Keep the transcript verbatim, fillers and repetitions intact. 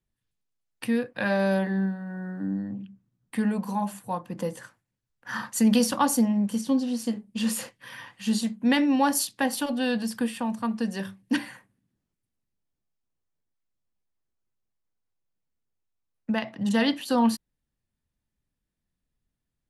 que, euh, le- que le grand froid, peut-être. C'est une question, oh, c'est une question difficile. Je sais, je suis même moi, je suis pas sûre de, de ce que je suis en train de te dire. Bah, j'habite plutôt dans le sud.